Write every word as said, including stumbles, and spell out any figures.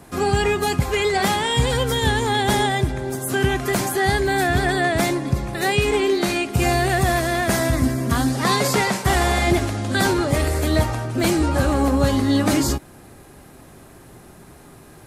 غربك بالامان صرت بزمان غير اللي كان. عم اعشق انا عم اخلق من اول وجديد.